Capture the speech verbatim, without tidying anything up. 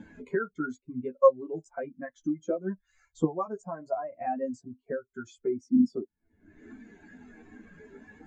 characters can get a little tight next to each other. So a lot of times I add in some character spacing. So